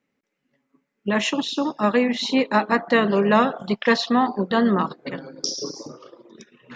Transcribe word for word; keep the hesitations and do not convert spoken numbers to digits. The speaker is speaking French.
La chanson a réussi à atteindre la des classements au Danemark.